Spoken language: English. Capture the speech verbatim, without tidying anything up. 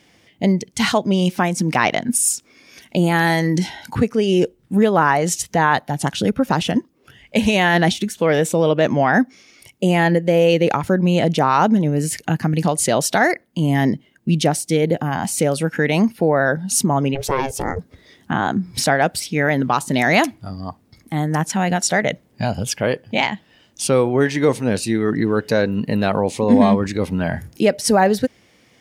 and to help me find some guidance. And quickly realized that that's actually a profession and I should explore this a little bit more. And they they offered me a job, and it was a company called Sales Start. And we just did uh, sales recruiting for small, medium-sized um, startups here in the Boston area. Uh-huh. And that's how I got started. Yeah, that's great. Yeah. So where'd you go from there? So you were, you worked in, in that role for a little mm-hmm. while. Where'd you go from there? Yep. So I was with